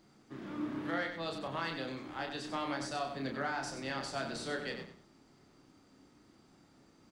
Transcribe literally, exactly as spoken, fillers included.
Very close behind him, I just found myself in the grass on the outside of the circuit.